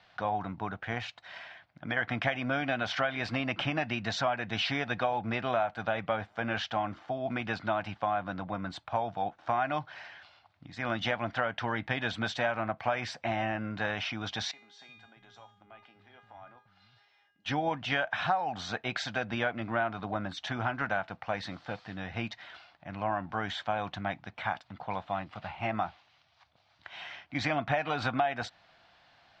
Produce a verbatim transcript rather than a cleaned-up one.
gold in Budapest. American Katie Moon and Australia's Nina Kennedy decided to share the gold medal after they both finished on four metres ninety-five in the women's pole vault final. New Zealand javelin thrower Tori Peters missed out on a place, and uh, she was just seven centimetres off the making her final. Georgia Hulls exited the opening round of the women's two hundred after placing fifth in her heat, and Lauren Bruce failed to make the cut in qualifying for the hammer. New Zealand paddlers have made a